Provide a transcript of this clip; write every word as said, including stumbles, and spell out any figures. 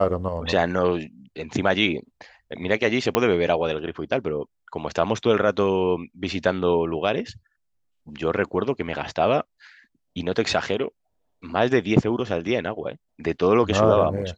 Claro, no, O sea, no. no, encima allí, mira que allí se puede beber agua del grifo y tal, pero como estábamos todo el rato visitando lugares, yo recuerdo que me gastaba, y no te exagero, más de diez euros al día en agua, ¿eh? De todo lo que Madre sudábamos. mía.